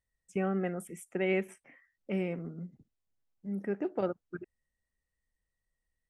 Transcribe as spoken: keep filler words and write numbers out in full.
menos estrés. em, Creo que puedo.